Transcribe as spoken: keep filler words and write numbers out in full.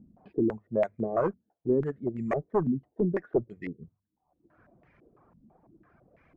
Stellungsmerkmal werdet ihr die Masse nicht zum Wechsel bewegen.